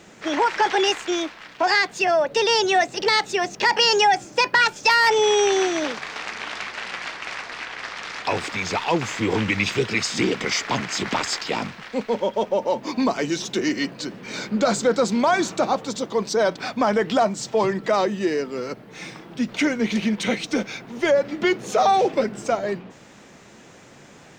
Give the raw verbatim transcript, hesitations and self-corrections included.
Hofkomponisten Horatio, Dellenius, Ignatius, Gabinius, Sebastian! Auf diese Aufführung bin ich wirklich sehr gespannt, Sebastian. Oh, Majestät, das wird das meisterhafteste Konzert meiner glanzvollen Karriere. Die königlichen Töchter werden bezaubernd sein.